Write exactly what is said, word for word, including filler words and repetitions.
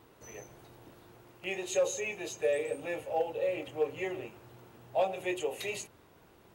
He that shall see this day and live old age will yearly, on the vigil, feast